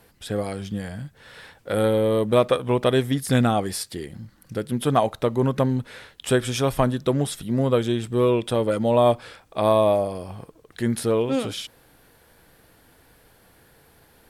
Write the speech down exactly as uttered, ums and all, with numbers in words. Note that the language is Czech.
převážně. Byla ta, bylo tady víc nenávisti. Zatímco na Oktagonu tam člověk přišel fandit tomu svýmu, takže když byl třeba Vémola a Kincel, hmm. což